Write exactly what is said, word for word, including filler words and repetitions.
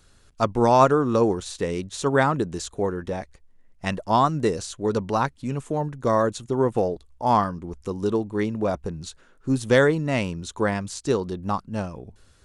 A broader lower stage surrounded this quarterdeck, and on this were the black uniformed guards of the revolt, armed with the little green weapons whose very names Graham still did not know.